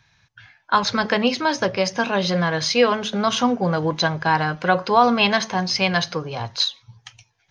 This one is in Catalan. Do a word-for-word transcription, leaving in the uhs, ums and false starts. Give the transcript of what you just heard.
Els mecanismes d'aquestes regeneracions no són coneguts encara, però actualment estan sent estudiats.